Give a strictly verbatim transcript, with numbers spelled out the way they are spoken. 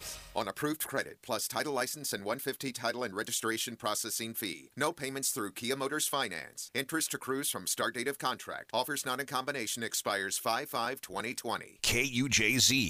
on approved credit, plus title license and one hundred fifty dollars title and registration processing fee. No payments through Kia Motors Finance. Interest accrues from start date of contract. Offers not in combination expires five five twenty twenty. K U J Z.